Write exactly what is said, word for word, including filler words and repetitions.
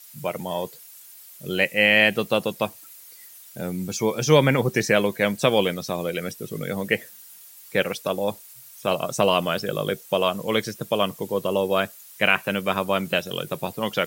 varmaan oot le- ee, tota, tota, Su- Suomen uutisia lukea, mutta Savonlinnassa oli ilmeisesti osunut johonkin kerrostaloon sal- salaamaan ja siellä oli palannut. Oliko se sitten palannut koko talo vai kärähtänyt vähän vai mitä siellä oli tapahtunut? Onko sä